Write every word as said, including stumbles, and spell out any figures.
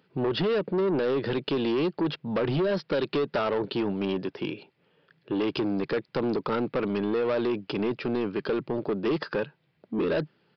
मुझे अपने नए घर के लिए कुछ बढ़िया स्तर के तारों की उम्मीद थी, लेकिन निकटतम दुकान पर मिलने वाले गिने चुने विकल्पों को देखकर मेरा